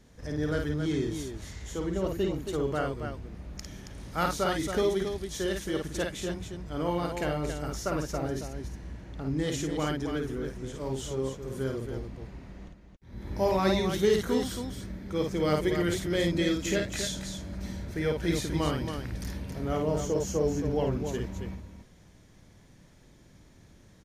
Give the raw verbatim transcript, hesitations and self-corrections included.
and eleven years. So we know a thing or two about them. Our site is COVID safe for your protection, and all our cars are sanitised, and nationwide delivery is also available. All our used vehicles go through our vigorous main deal checks for your peace of mind, and are also sold with warranty.